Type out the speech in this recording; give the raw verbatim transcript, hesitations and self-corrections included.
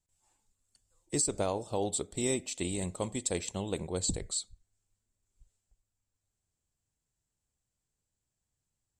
Isabelle holds a P H D in computational linguistics.